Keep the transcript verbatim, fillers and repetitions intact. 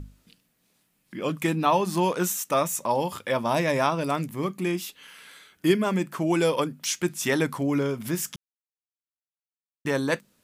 Und genau so ist das auch. Er war ja jahrelang wirklich immer mit Kohle und spezielle Kohle, Whisky. Der letzte